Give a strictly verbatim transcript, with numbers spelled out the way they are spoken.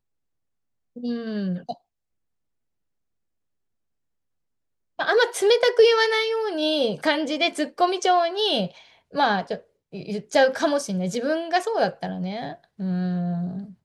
うん。まああんま冷たく言わないように感じでツッコミ調に、まあ、ちょ、言っちゃうかもしれない。自分がそうだったらね。うん。